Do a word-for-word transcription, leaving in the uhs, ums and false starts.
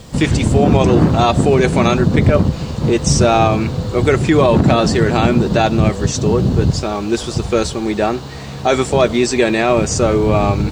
fifty-four model uh, Ford F one hundred pickup. It's um, I've got a few old cars here at home that Dad and I have restored, but um, this was the first one we done over five years ago now. So um,